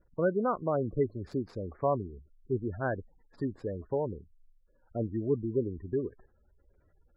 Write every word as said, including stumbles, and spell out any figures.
but I do not mind taking soothsaying from you, if you had soothsaying for me, and you would be willing to do it.